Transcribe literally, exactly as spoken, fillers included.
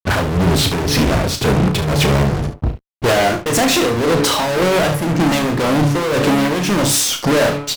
how little space he has to, to mess around. Yeah, it's actually a little taller, I think, than they were going for. Like, in the original script,